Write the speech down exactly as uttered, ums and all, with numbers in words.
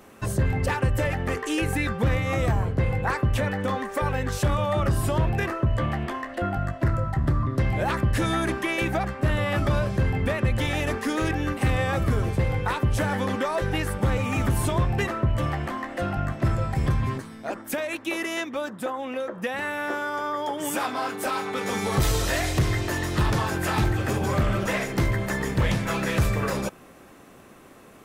Try to take the easy way. I kept on falling short of something. I could've gave up then, but then again I couldn't have, 'cause I've traveled all this way for something. I take it in but don't look down. 'Cause I'm on top of the world, eh? I'm on top of the world, eh? Waiting on this for a while.